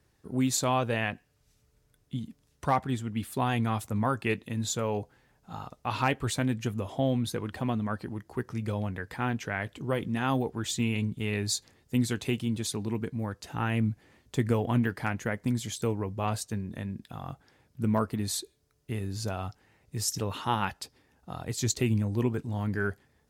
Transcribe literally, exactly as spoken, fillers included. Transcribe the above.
we saw that properties would be flying off the market, and so uh, a high percentage of the homes that would come on the market would quickly go under contract. Right now, what we're seeing is things are taking just a little bit more time to go under contract. Things are still robust, and and uh, the market is is uh, is still hot. Uh, it's just taking a little bit longer